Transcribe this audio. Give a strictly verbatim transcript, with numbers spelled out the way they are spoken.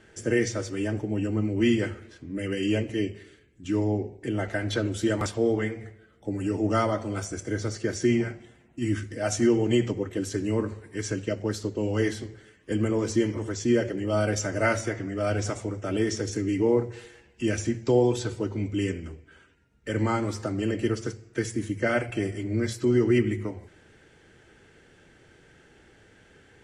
Estresas, veían cómo yo me movía, me veían que yo en la cancha lucía más joven, como yo jugaba con las destrezas que hacía, y ha sido bonito porque el Señor es el que ha puesto todo eso. Él me lo decía en profecía, que me iba a dar esa gracia, que me iba a dar esa fortaleza, ese vigor, y así todo se fue cumpliendo. Hermanos, también le quiero testificar que en un estudio bíblico